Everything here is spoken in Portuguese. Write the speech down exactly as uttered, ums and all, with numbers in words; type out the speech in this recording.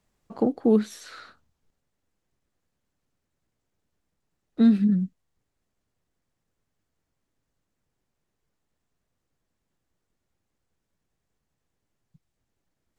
Concurso. Uhum.